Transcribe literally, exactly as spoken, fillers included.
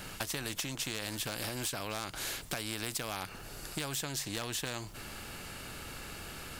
或者你專注享受享受啦。第二你就話憂傷時憂傷。